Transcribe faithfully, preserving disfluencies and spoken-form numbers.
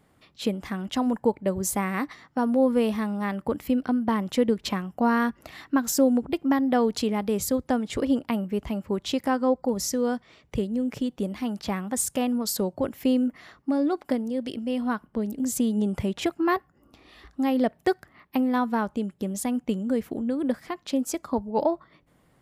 Chiến thắng trong một cuộc đấu giá và mua về hàng ngàn cuộn phim âm bản chưa được tráng qua. Mặc dù mục đích ban đầu chỉ là để sưu tầm chuỗi hình ảnh về thành phố Chicago cổ xưa, thế nhưng khi tiến hành tráng và scan một số cuộn phim, Merlup gần như bị mê hoặc bởi những gì nhìn thấy trước mắt. Ngay lập tức, anh lao vào tìm kiếm danh tính người phụ nữ được khắc trên chiếc hộp gỗ.